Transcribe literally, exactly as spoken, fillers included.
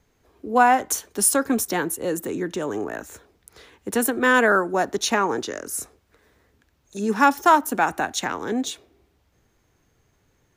what the circumstance is that you're dealing with. It doesn't matter what the challenge is. You have thoughts about that challenge.